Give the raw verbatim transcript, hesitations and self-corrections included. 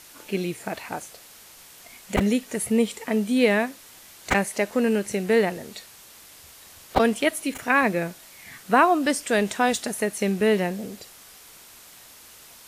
geliefert hast, dann liegt es nicht an dir, dass der Kunde nur zehn Bilder nimmt. Und jetzt die Frage, warum bist du enttäuscht, dass er zehn Bilder nimmt?